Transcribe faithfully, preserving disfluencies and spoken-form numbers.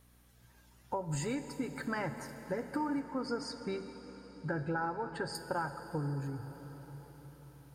Ob žetvi kmet le toliko zaspi, da glavo čez prag položi.